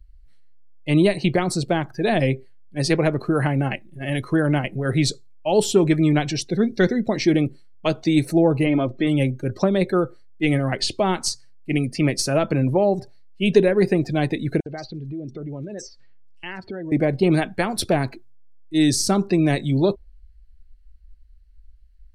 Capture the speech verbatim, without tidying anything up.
And yet he bounces back today and is able to have a career-high night and a career night where he's also giving you not just the, th- the three-point shooting, but the floor game of being a good playmaker, being in the right spots, getting teammates set up and involved. He did everything tonight that you could have asked him to do in thirty-one minutes after a really bad game. And that bounce back is something that you look